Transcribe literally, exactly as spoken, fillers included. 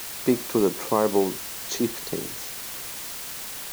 Speak to the tribal chieftains.